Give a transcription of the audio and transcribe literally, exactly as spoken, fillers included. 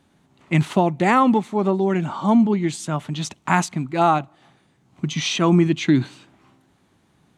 and fall down before the Lord and humble yourself and just ask him, God, would you show me the truth?